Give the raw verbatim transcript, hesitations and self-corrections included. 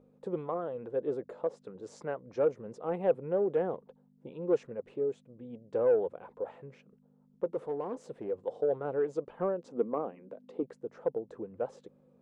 To the mind that is accustomed to snap judgments, I have no doubt the Englishman appears to be dull of apprehension, but the philosophy of the whole matter is apparent to the mind that takes the trouble to investigate.